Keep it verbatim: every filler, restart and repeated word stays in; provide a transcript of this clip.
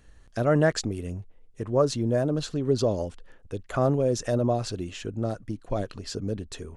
At our next meeting, it was unanimously resolved that Conway's animosity should not be quietly submitted to.